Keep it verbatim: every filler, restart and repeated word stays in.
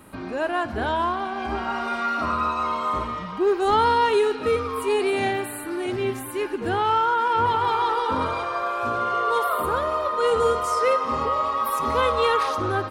Города бывают интересными всегда, но самый лучший путь, конечно,